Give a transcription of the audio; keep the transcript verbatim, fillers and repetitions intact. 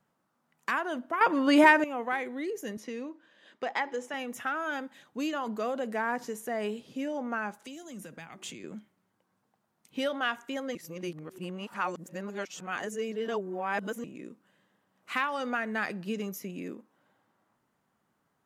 out of probably having a right reason to. But at the same time, we don't go to God to say, heal my feelings about you. Heal my feelings. How am I not getting to you?